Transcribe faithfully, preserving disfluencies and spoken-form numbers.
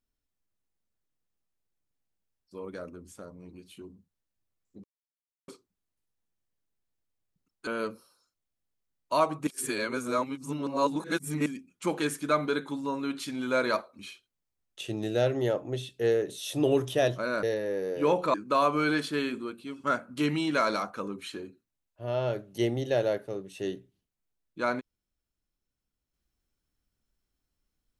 Zor geldi, bir saniye geçiyorum. Ee, Abi desi mesela bizim algorithmi çok eskiden beri kullanılıyor, Çinliler yapmış. Çinliler mi yapmış? Ee, şnorkel. Aynen. Ee, Yok abi, daha böyle şey, bakayım. Heh, gemiyle alakalı bir şey. ha gemiyle alakalı bir şey. Yani